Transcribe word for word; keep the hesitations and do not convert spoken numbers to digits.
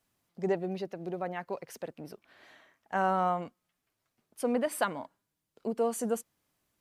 kde vy můžete budovat nějakou expertízu. Um, co mi jde samo, u toho si dost